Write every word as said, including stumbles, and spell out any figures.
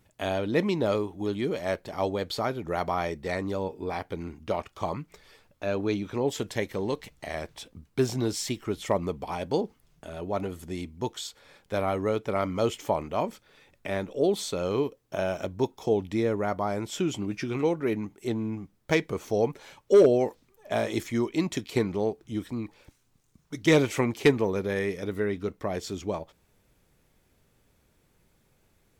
Uh, let me know, will you, at our website at rabbi daniel lapin dot com, uh, where you can also take a look at Business Secrets from the Bible, uh, one of the books that I wrote that I'm most fond of, and also uh, a book called Dear Rabbi and Susan, which you can order in, in paper form, or uh, if you're into Kindle, you can get it from Kindle at a at a very good price as well.